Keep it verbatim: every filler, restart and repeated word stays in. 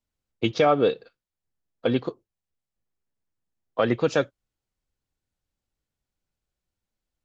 Peki abi Ali, Ko- Ali Koç hak-